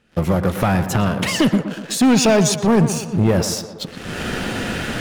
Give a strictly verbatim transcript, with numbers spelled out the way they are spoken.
Motherfucker, five times. Suicide sprints. Yes.